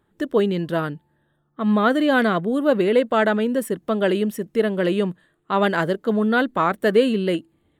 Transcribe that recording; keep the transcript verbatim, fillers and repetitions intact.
போய் நின்றான். அம்மாதிரியான அபூர்வ வேலைப்பாடமைந்த சிற்பங்களையும் சித்திரங்களையும் அவன் அதற்கு முன்னால் பார்த்ததே இல்லை.